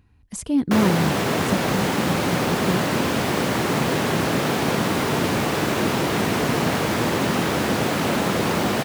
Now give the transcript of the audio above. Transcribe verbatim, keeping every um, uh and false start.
A scant mile.